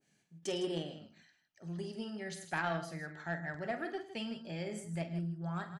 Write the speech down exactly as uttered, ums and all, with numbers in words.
dating, leaving your spouse or your partner, whatever the thing is that you want